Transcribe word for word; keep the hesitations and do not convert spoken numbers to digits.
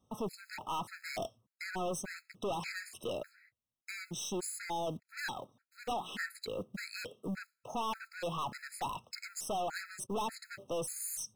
off of it. I was like, do I have to? And she said, no, you don't have to. It will probably have an effect. So I was left with this